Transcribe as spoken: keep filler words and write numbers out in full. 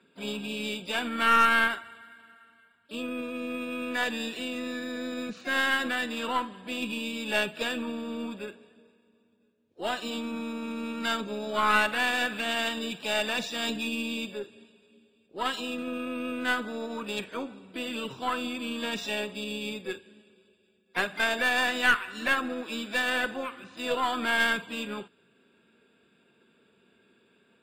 به جمعا إن الإنسان لربه لكنود وإنه على ذلك لشهيد وإنه لحب الخير لشديد أفلا يعلم إذا بعثر ما في القبور